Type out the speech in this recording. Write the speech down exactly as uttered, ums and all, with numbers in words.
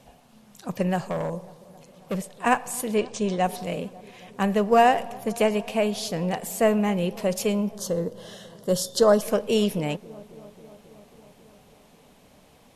up in the hall. It was absolutely lovely. And the work, the dedication that so many put into this joyful evening.